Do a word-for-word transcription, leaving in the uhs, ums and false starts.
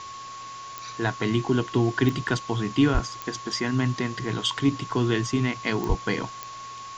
La película obtuvo críticas positivas, especialmente entre los críticos del cine europeo.